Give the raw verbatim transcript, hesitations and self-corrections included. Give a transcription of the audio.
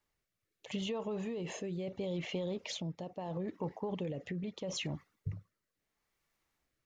Plusieurs revues et feuillets périphériques sont apparus au cours de la publication.